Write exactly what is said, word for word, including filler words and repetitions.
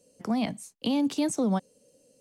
glance and cancel one.